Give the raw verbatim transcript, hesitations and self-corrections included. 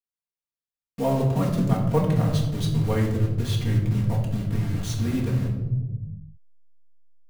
While the point of that podcast was the way that history can often be misleading,